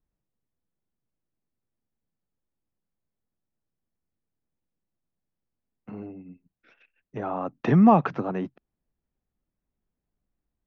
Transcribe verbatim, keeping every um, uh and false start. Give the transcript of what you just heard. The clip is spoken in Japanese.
うん。いやー、デンマークとかね、